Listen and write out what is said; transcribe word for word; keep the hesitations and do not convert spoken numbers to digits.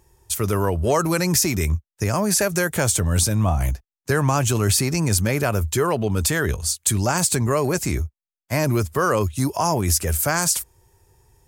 For their award-winning seating, they always have their customers in mind. Their modular seating is made out of durable materials to last and grow with you. And with Burrow, you always get fast,